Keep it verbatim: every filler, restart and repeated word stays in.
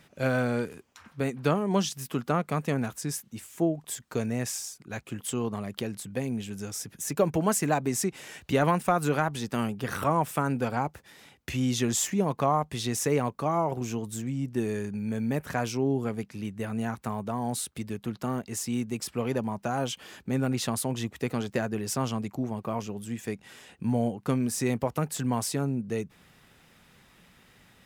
Euh, ben, d'un, moi, je dis tout le temps, quand tu es un artiste, il faut que tu connaisses la culture dans laquelle tu baignes. Je veux dire, c'est, c'est comme, pour moi, c'est l'A B C. Puis avant de faire du rap, j'étais un grand fan de rap. Puis je le suis encore, puis j'essaye encore aujourd'hui de me mettre à jour avec les dernières tendances, puis de tout le temps essayer d'explorer davantage. Même dans les chansons que j'écoutais quand j'étais adolescent, j'en découvre encore aujourd'hui. Fait que mon, comme c'est important que tu le mentionnes, d'être